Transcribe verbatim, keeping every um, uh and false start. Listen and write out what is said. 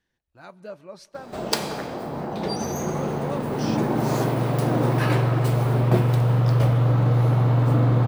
לאו דווקא, לא סתם.